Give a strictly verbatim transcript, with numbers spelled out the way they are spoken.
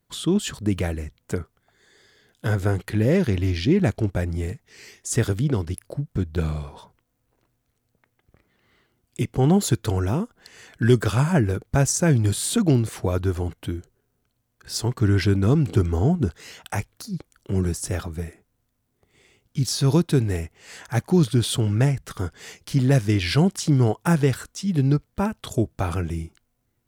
morceaux sur des galettes. Un vin clair et léger l'accompagnait, servi dans des coupes d'or. Et pendant ce temps-là, le Graal passa une seconde fois devant eux, sans que le jeune homme demande à qui on le servait. Il se retenait à cause de son maître qui l'avait gentiment averti de ne pas trop parler.